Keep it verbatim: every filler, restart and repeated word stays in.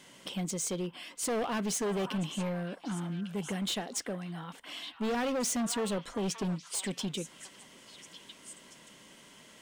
Kansas City, so obviously they can hear um, the gunshots going off. The audio sensors are placed in strategic